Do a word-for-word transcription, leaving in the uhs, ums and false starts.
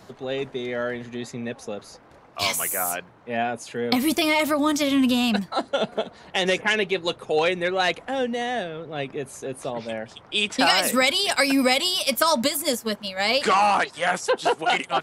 The Blade, they are introducing nip slips. Yes. Oh my god. Yeah, that's true. Everything I ever wanted in a game. And they kind of give LaCoy, and they're like, "Oh no!" Like it's it's all there. You guys ready? Are you ready? It's all business with me, right? God, yes. I'm just waiting on